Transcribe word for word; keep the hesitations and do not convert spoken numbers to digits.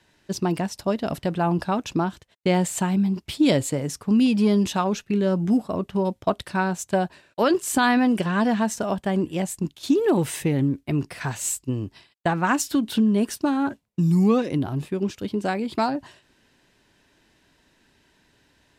das mein Gast heute auf der blauen Couch macht, der Simon Pearce. Er ist Comedian, Schauspieler, Buchautor, Podcaster. Und Simon, gerade hast du auch deinen ersten Kinofilm im Kasten. Da warst du zunächst mal nur, in Anführungsstrichen sage ich mal,